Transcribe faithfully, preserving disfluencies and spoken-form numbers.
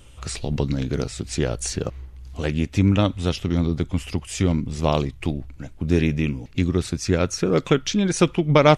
Slobodna igra asocijacija legitimna, zašto bi onda dekonstrukcijom zvali tu neku Deridinu igru asocijacija. Dakle, činjenica tu barata